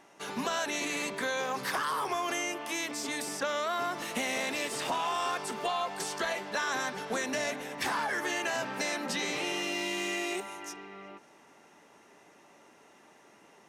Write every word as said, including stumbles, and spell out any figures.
Money, girl, come on and get you some. And it's hard to walk a straight line when they carving up them jeans.